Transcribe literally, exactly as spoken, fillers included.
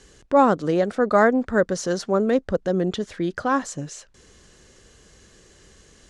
Broadly and for garden purposes, one may put them into three classes.